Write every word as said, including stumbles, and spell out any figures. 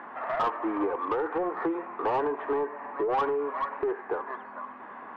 of the Emergency Management Warning System.